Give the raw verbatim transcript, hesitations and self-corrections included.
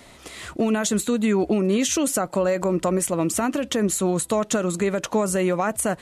U našem studiju u Nišu sa kolegom Tomislavom Santračem su stočar, uzgajivač koza i ovaca